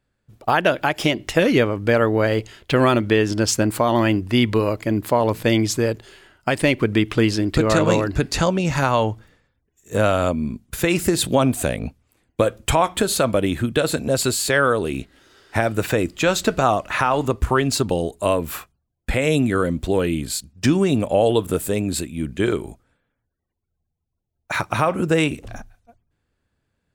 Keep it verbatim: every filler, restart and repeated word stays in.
I don't. I can't tell you of a better way to run a business than following the book and follow things that I think would be pleasing to but our Lord. Me, but tell me how um, faith is one thing, but talk to somebody who doesn't necessarily have the faith, just about how the principle of paying your employees, doing all of the things that you do, how, how do they...